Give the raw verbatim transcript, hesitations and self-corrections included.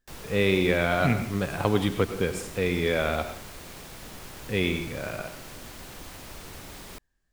a uh, hmm. how would you put this? A uh, a uh,